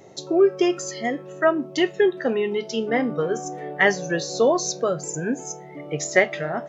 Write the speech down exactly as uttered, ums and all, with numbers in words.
School takes help from different community members as resource persons, et cetera